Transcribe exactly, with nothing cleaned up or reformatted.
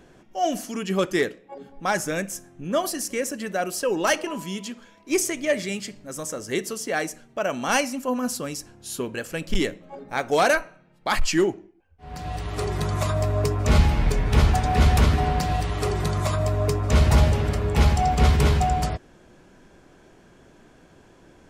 ou um furo de roteiro? Mas antes, não se esqueça de dar o seu like no vídeo e seguir a gente nas nossas redes sociais para mais informações sobre a franquia. Agora, partiu!